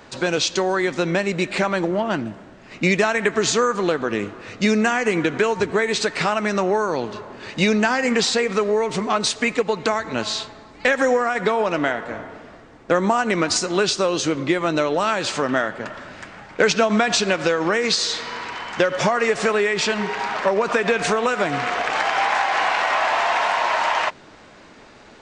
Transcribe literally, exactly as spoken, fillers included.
It's been a story of the many becoming one, uniting to preserve liberty, uniting to build the greatest economy in the world, uniting to save the world from unspeakable darkness. Everywhere I go in America, there are monuments that list those who have given their lives for America. There's no mention of their race, their party affiliation, or what they did for a living.